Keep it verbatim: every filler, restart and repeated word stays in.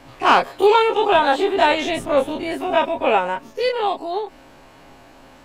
Tak, tu mamy po kolana, się wydaje, że jest prostód, jest woda po kolana. W tym roku